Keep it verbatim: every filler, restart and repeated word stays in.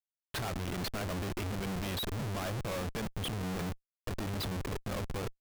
tager vi en snak om det, ikke nødvendigvis mig og den person, men at det ligesom kan åbne op for